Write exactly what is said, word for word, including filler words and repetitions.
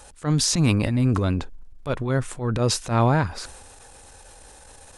from singing in England, but wherefore dost thou ask?